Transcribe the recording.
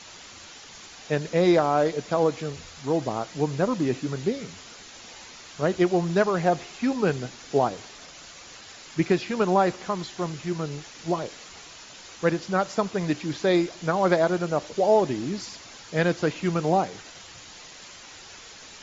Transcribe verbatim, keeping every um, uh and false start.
An A I, intelligent robot, will never be a human being, right? It will never have human life, because human life comes from human life, right? It's not something that you say, now I've added enough qualities, and it's a human life.